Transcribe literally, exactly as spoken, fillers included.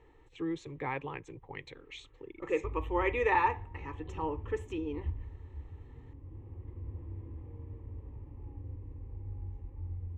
through some guidelines and pointers, please. Okay, but before I do that, I have to tell Christine.